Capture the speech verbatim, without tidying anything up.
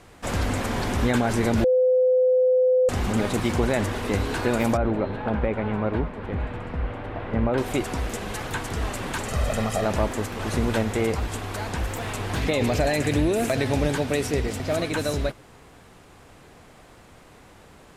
Ni yang menghasilkan bunga bunga macam tikus kan. Okay, tengok yang baru pula. Sampaikan yang baru. Okay. Yang baru fit. Tak ada masalah apa-apa. Pusing pun cantik. Okay, masalah yang kedua pada komponen kompresor dia. Macam mana kita tahu